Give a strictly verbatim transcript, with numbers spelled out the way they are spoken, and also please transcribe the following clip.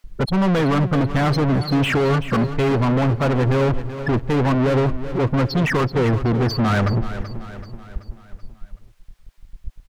But someone may run from a castle to the seashore, from a cave on one side of a hill to a cave on the other, or from a seashore cave to a distant island.